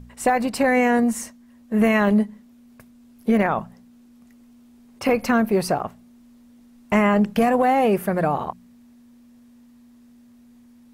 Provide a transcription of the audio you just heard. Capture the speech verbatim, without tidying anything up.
Sagittarians, then, you know, take time for yourself and get away from it all.